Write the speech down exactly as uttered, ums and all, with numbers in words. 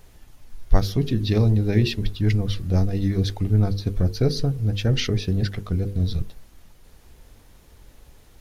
По сути дела, независимость Южного Судана явилась кульминацией процесса, начавшегося несколько лет назад.